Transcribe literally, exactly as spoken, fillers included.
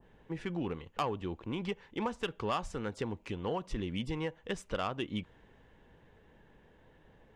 фигурами, аудиокниги и мастер-классы на тему кино, телевидения, эстрады и